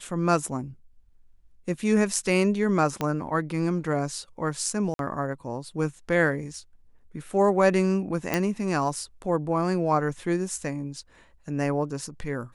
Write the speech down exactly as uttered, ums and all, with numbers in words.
for muslin. If you have stained your muslin or gingham dress or similar articles with berries, before wetting with anything else, pour boiling water through the stains and they will disappear.